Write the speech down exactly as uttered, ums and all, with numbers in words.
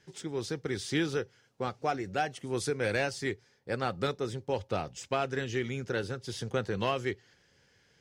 que você precisa, com a qualidade que você merece, é na Dantas Importados. Padre Angelim trezentos e cinquenta e nove,